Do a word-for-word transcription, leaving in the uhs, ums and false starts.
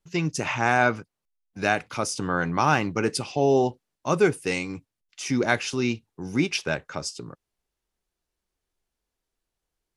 thing to have that customer in mind, but it's a whole other thing to actually reach that customer.